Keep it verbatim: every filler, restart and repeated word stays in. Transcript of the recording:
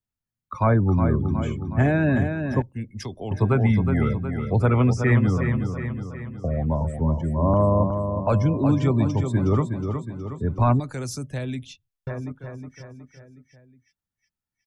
Kayboluyormuş. He, çok çok ortada değil diyor. O tarafını sevmiyorum. Ondan sonra Acun Ilıcalı'yı çok seviyorum. E, parmak arası terlik.